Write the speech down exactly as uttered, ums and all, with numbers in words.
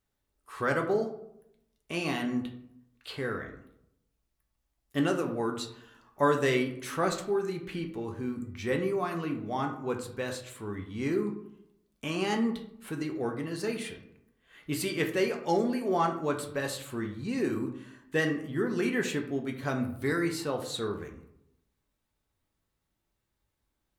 credible, and caring. In other words, are they trustworthy people who genuinely want what's best for you and for the organization? You see, if they only want what's best for you, then your leadership will become very self-serving.